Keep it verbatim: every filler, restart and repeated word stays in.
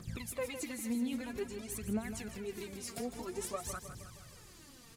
Представители Звенигорода Денис Игнатьев, Дмитрий Песьков, Владислав Саков.